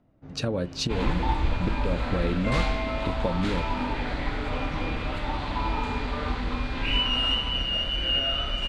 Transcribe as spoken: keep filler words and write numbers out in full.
cawa acel dok kwayi not i kom yot.